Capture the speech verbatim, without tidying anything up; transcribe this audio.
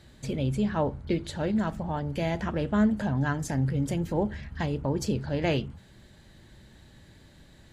撤離之後，奪取阿富汗嘅塔利班強硬神權政府係保持距離。